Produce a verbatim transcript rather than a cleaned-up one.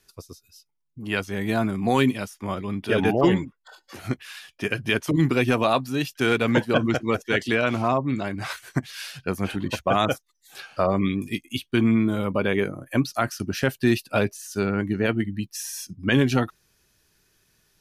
was das ist. Ja, sehr gerne. Moin erstmal. Und ja, äh, der, moin. Zungen, der, der Zungenbrecher war Absicht, äh, damit wir auch ein bisschen was zu erklären haben. Nein, das ist natürlich Spaß. ähm, ich bin äh, bei der Ems-Achse beschäftigt als äh, Gewerbegebietsmanager